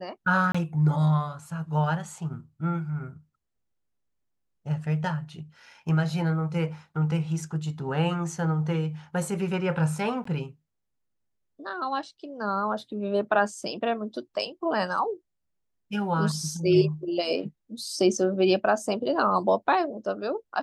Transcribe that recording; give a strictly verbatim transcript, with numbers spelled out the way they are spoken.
né? Ai, nossa, agora sim. Uhum. É verdade. Imagina não ter, não ter risco de doença, não ter. Mas você viveria para sempre? Não, acho que não. Acho que viver para sempre é muito tempo, né? Não? Eu Não acho sei, também. mulher. Não sei se eu viveria para sempre, não. É uma boa pergunta, viu?